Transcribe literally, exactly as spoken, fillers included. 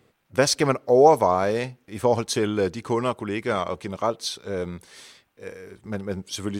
Hvad skal man overveje i forhold til de kunder og kollegaer og generelt? Øh, man, man selvfølgelig